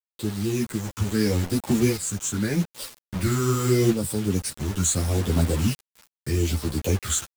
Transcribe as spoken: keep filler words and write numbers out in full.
atelier que vous pourrez euh, découvrir cette semaine de la fin de l'expo de Sarah et de Magali. Et je vous détaille tout ça.